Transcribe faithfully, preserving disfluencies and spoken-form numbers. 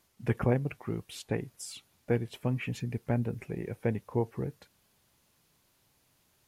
The Climate Group states that it functions independently of any corporate